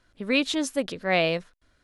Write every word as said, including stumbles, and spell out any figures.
He reaches the grave.